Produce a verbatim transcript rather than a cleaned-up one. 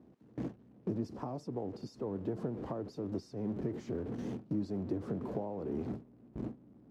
It is possible to store different parts of the same picture using different quality.